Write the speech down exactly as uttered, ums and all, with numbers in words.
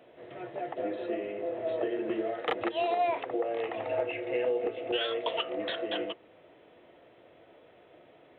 You see state-of-the-art digital display, touch panel display, and you see